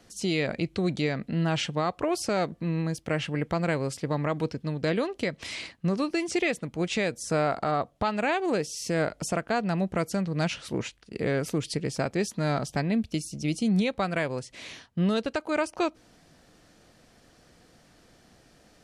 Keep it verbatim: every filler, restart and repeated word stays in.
те итоги нашего опроса. Мы спрашивали, понравилось ли вам работать на удаленке. Но тут интересно, получается, понравилось сорок один процент наших слушателей, соответственно, остальным пятьдесят девять процентов не понравилось. Но это такой расклад.